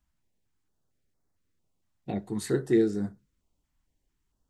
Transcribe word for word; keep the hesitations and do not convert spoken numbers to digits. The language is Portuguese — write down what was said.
Ah, com certeza.